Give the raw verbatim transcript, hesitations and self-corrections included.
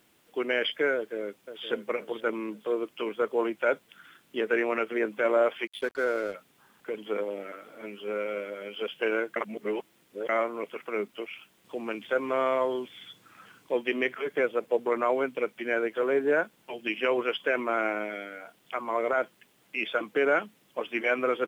coneix que, que, que sempre portem productes de qualitat i ja tenim una clientela fixa que, que ens, ens, ens espera cap moment als nostres productes. Comencem els, el dimecres, que és a Poble Nou, entre Pineda i Calella. El dijous estem a, a Malgrat i Sant Pere. Els divendres a